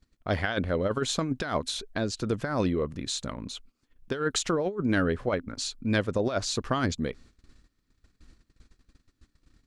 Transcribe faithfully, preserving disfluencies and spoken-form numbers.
I had, however, some doubts as to the value of these stones. Their extraordinary whiteness nevertheless surprised me.